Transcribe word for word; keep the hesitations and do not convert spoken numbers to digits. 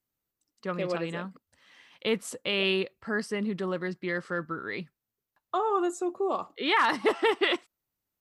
Do you want okay, me to tell you now? It? It's a person who delivers beer for a brewery. Oh, that's so cool. Yeah.